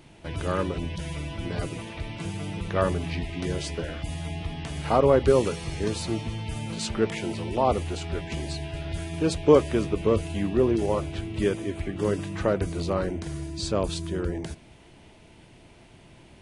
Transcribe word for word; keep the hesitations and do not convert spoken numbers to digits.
My Garmin nav Garmin G P S there. How do I build it? Here's some descriptions, a lot of descriptions. This book is the book you really want to get if you're going to try to design self-steering